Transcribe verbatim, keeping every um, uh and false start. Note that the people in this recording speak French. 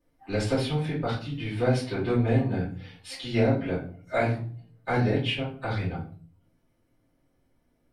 La station fait partie du vaste domaine skiable Al- Aletsch Arena.